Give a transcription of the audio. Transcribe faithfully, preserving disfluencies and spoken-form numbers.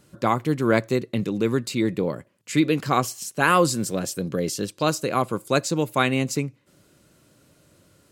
doctor-directed and delivered to your door. Treatment costs thousands less than braces, plus they offer flexible financing.